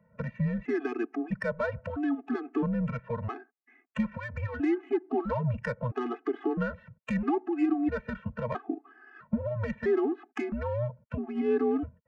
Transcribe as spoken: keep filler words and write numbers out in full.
Presidencia de la República va y pone un plantón en Reforma que fue violencia económica contra las personas que no pudieron ir a hacer su trabajo. Hubo meseros que no tuvieron